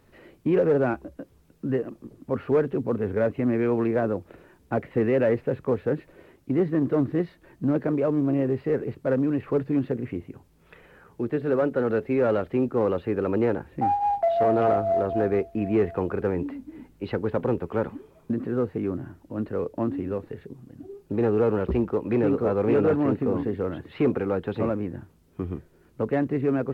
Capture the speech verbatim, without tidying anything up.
Y la verdad, de, por suerte o por desgracia, me veo obligado a acceder a estas cosas, y desde entonces no he cambiado mi manera de ser. Es para mí un esfuerzo y un sacrificio. Usted se levanta, nos decía, a las cinco o a las seis de la mañana. Sí. Son a las nueve y diez concretamente. Y se acuesta pronto, claro. Entre doce y una, o entre once y doce, según. Viene a durar unas cinco, viene cinco, a dormir unas cinco, cinco, seis horas. Siempre lo ha hecho así. Toda la vida. Uh-huh. Lo que antes yo me acostumbraba